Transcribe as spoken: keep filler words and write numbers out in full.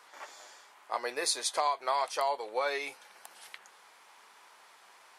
I mean, this is top notch all the way.